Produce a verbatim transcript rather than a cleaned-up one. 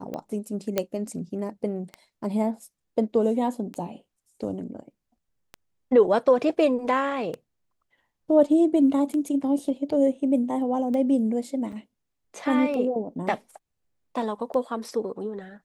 อะจริงๆทีเล็กเป็นสิ่งที่น่าเป็นอันที่น่าเป็นตัวเลือกที่น่าสนใจตัวหนึ่งเลยหรือว่าตัวที่บินได้ตัวที่บินได้จริงๆต้องคิดให้ตัวที่บินได้เพราะว่าเราได้บินด้วยใช่ไหมมันใช่มีประโยชน์นะแต่แต่เราก็กลัวความสูงอยู่นะ